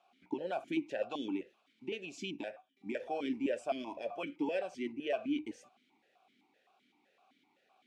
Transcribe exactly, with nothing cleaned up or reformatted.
con una fecha doble de visita. Viajó el día sábado a Puerto Varas y el día viernes